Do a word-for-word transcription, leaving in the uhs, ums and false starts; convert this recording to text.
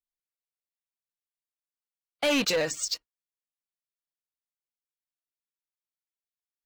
ageist,